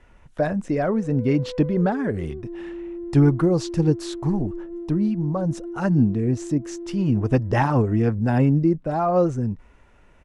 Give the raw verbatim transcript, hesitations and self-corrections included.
Fancy, I was engaged to be married to a girl still at school, three months under sixteen, with a dowry of ninety thousand.